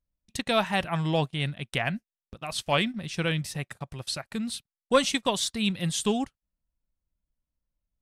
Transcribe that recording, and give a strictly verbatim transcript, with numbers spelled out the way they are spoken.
to go ahead and log in again, but that's fine. It should only take a couple of seconds. Once you've got Steam installed,